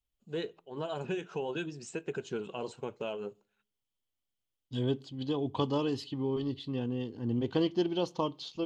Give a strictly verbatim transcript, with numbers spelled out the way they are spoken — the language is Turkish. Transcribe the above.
Ve onlar arabayı kovalıyor. Biz bisikletle kaçıyoruz ara sokaklardan. Evet, bir de o kadar eski bir oyun için yani hani mekanikleri biraz tartışılabilir